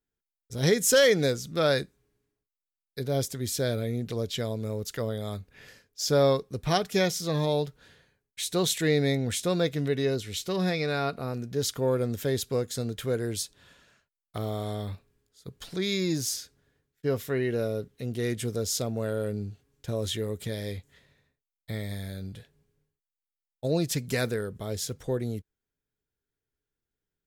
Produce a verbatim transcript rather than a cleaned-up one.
I hate saying this, but it has to be said. I need to let y'all know what's going on. So the podcast is on hold. We're still streaming. We're still making videos. We're still hanging out on the Discord and the Facebooks and the Twitters. Uh, so please feel free to engage with us somewhere and tell us you're okay. And only together by supporting each